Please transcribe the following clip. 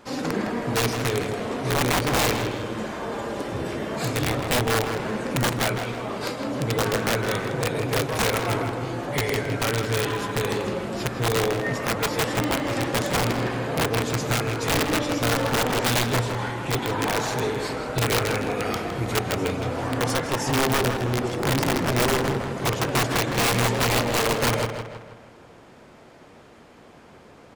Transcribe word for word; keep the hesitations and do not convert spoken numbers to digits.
de este, de este directivo local, digo local de, de la entidad federativa, eh, en varios de ellos que se pudo establecer su participación, algunos están siendo procesados por ellos y otros más murieron en un enfrentamiento. O sea que sí hubo detenidos con este periodo, por supuesto que hemos tenido